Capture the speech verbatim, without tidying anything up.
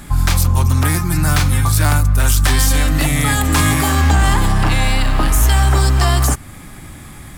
В свободном ритме нам нельзя дожди зимние дни.